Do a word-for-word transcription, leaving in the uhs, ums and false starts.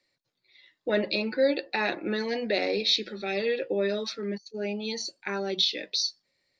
When anchored at Milne Bay, she provided oil for miscellaneous Allied ships.